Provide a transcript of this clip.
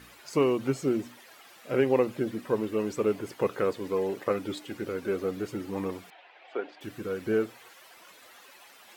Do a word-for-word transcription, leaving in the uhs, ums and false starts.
So this is, I think one of the things we promised when we started this podcast was all trying to do stupid ideas, and this is one of said stupid ideas.